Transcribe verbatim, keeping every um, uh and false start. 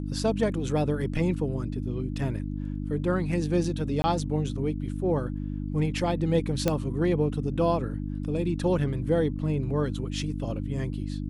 The subject was rather a painful one to the lieutenant, for during his visit to the Osborns the week before, when he tried to make himself agreeable to the daughter, the lady told him in very plain words what she thought of Yankees.